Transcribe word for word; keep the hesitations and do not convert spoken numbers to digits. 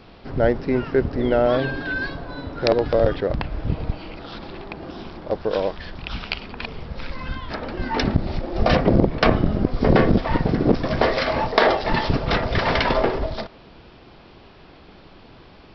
nineteen fifty-nine pedal fire truck, upper aux.